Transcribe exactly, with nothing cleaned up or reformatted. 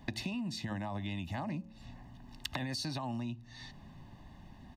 teens here in Allegheny County. And this is only